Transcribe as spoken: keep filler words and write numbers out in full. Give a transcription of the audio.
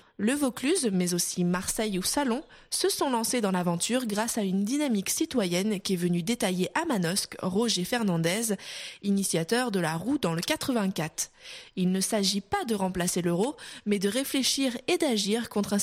Le Vaucluse, mais aussi Marseille ou Salon, se sont lancés dans l'aventure grâce à une dynamique citoyenne qui est venue détailler à Manosque Roger Fernandez, initiateur de la roue dans le quatre-vingt-quatre. Il ne s'agit pas de remplacer l'euro, mais de réfléchir et d'agir contre un